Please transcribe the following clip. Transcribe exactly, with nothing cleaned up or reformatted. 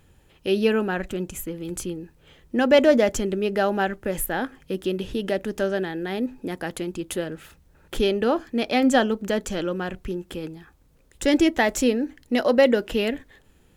e yiero mar twenty seventeen. Nobedo jatend migawo mar pesa e kind higa two thousand nine nyaka twenty twelve, kendo ne en jalup jatelo mar piny Kenya. twenty thirteen ne obedo ker